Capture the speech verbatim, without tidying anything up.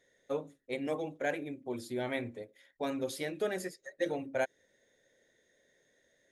es no comprar impulsivamente. Cuando siento necesidad de comprar